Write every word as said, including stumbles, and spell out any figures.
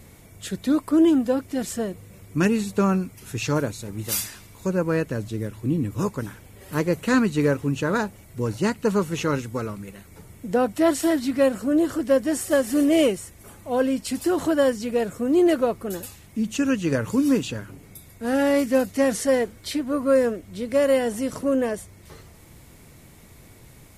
چطور کنیم دکتر صاحب؟ مریضتان فشار عصبی داره، خدا باید از جگرخونی نگاه کنه. اگه کم جگرخون شود باز یک دفعه فشارش بالا میره. دکتر صاحب جگرخونی خود دست از اون نیست. آلی چطور خود از جگرخونی نگاه کنه؟ ای چرا جگرخون میشه؟ ای دکتر صاحب چی بگویم، جگر از این خون است.